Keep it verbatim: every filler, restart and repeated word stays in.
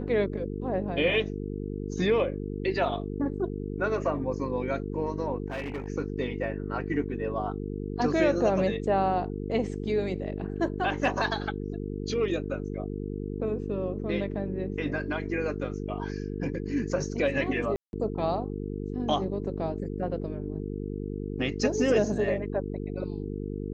迫力。はいはい、はい。えー、強い。え、じゃあ、奈々さんもその学校の体力測定みたいなの握力では、握力はめっちゃ S 級みたいな。上位だったんですか？そうそう、そんな感じです、ね。え、な何キロだったんですか？差し支えなければ。さんじゅうごとかさんじゅうごとか絶対だったと思います。めっちゃ強いですね。さすがになかったけど、